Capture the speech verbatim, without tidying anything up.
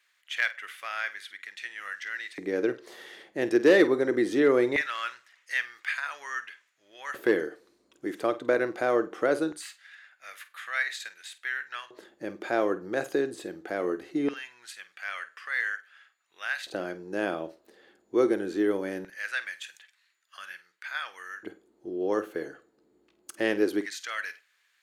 chapter five as we continue our journey together. And today we're going to be zeroing in on empowered warfare. We've talked about empowered presence of Christ and the Spirit, no, empowered methods, empowered healings, empowered prayer last time. Now we're going to zero in, as I mentioned, on empowered warfare. And as we get started,